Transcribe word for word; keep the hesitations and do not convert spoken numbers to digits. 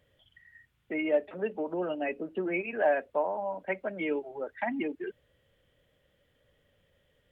Thì uh, trong cái cuộc đua lần này tôi chú ý là có thấy có nhiều khá nhiều cái